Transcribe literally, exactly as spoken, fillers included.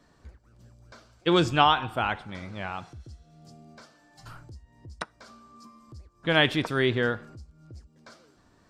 It was not in fact me. Yeah. Good night, G three here.